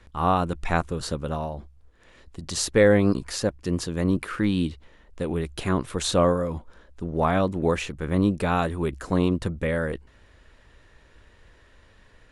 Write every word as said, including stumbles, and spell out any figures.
Ah, the pathos of it all. The despairing acceptance of any creed that would account for sorrow, the wild worship of any god who had claimed to bear it.